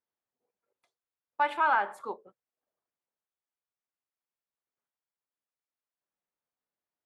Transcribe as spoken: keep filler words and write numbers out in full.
Pode falar, desculpa.